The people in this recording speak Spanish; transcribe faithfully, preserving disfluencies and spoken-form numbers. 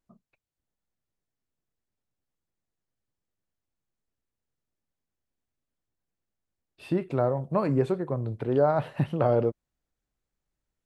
Sí, claro. No, y eso que cuando entré ya, la verdad.